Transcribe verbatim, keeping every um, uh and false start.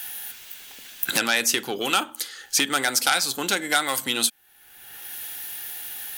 Dann war jetzt hier Corona. Sieht man ganz klar, es ist runtergegangen auf minus